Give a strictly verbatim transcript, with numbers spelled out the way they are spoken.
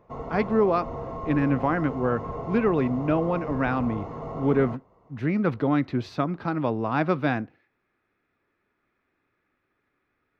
I grew up in an environment where literally no one around me would have dreamed of going to some kind of a live event